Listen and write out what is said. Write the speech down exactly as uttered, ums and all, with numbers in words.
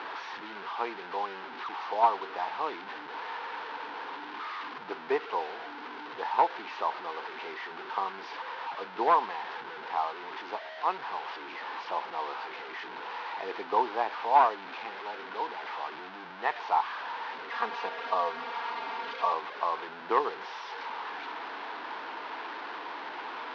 extreme height and going too far with that height, the bittul, the healthy self-nullification, becomes a doormat mentality, which is an unhealthy self-nullification. And if it goes that far, you can't let it go that far. You need netzach, the concept of, of, of endurance.